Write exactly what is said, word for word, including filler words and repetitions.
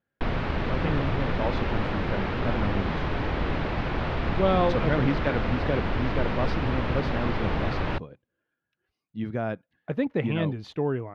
I think it also comes from Kevin, Kevin Owens. Well, so apparently he's got a he's got a he's got a busted hand. Plus now he's got a busted foot. You've got. I think the hand know, is storyline.